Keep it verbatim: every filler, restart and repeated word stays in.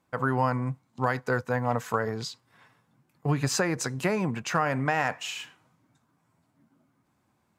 everyone write their thing on a phrase. We could say it's a game to try and match